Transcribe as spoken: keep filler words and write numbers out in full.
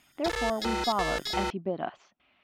Therefore we followed, as he bid us.